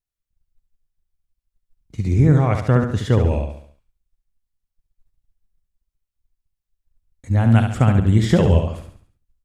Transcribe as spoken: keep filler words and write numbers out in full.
Did you hear how I started the show off? And I'm not trying to be a show-off.